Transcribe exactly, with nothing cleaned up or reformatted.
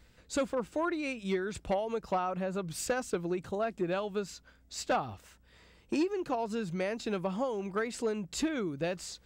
So for forty-eight years, Paul McLeod has obsessively collected Elvis stuff. He even calls his mansion of a home Graceland two. That's